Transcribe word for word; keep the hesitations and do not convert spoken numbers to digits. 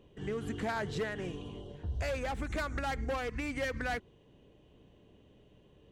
Musical Jenny. Hey, African black boy, D J Black.